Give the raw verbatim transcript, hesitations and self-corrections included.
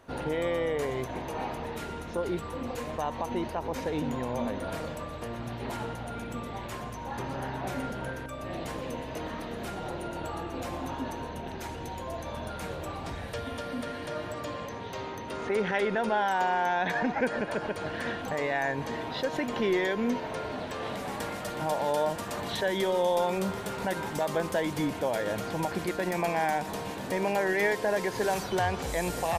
Okay. So, ipapakita ko sa inyo. Ayan. Say hi naman! Ayan. Siya si Kim. Oo. Siya yung nagbabantay dito. Ayan. So, makikita niyo mga, may mga rare talaga silang plants and pot.